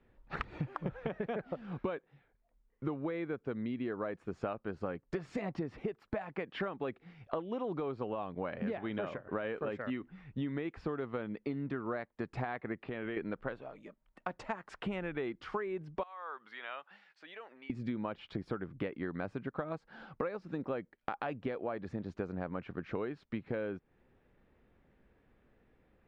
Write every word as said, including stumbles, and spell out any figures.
But the way that the media writes this up is like, DeSantis hits back at Trump. Like, a little goes a long way, as yeah, we know, for sure. right? For like, sure. you you make sort of an indirect attack at a candidate in the press. Oh, you attacks candidate, trades barbs, you know? So you don't need to do much to sort of get your message across. But I also think, like, I, I get why DeSantis doesn't have much of a choice, because